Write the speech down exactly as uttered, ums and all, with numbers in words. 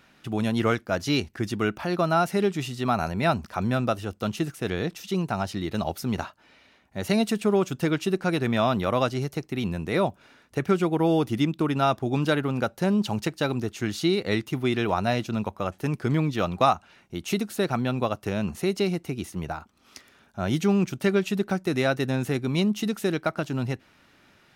이십오 년 일월까지 그 집을 팔거나 세를 주시지만 않으면 감면받으셨던 취득세를 추징당하실 일은 없습니다. 생애 최초로 주택을 취득하게 되면 여러 가지 혜택들이 있는데요. 대표적으로 디딤돌이나 보금자리론 같은 정책자금 대출 시 엘티브이를 완화해주는 것과 같은 금융지원과 취득세 감면과 같은 세제 혜택이 있습니다. 이 중 주택을 취득할 때 내야 되는 세금인 취득세를 깎아주는 혜택,